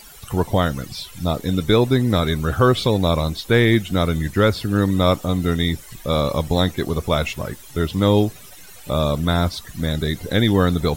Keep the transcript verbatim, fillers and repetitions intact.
requirements. Not in the building, not in rehearsal, not on stage, not in your dressing room, not underneath uh, a blanket with a flashlight. There's no uh, mask mandate anywhere in the bill.